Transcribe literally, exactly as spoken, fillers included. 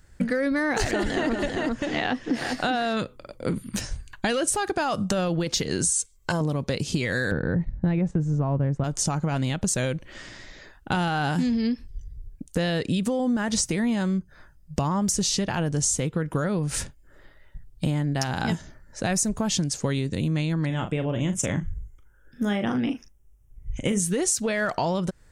groomer. I don't know. I don't know. Yeah. Uh, all right, let's talk about the witches a little bit here. I guess this is all there's left to talk about in the episode. Uh, mm-hmm. The evil magisterium bombs the shit out of the sacred grove. And uh, yeah. so I have some questions for you that you may or may not be able to answer. Lay it on me. Is this where all of the